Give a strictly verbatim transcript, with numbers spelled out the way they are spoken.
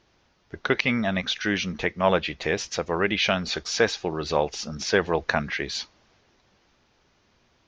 The cooking and extrusion technology tests have already shown successful results in several countries.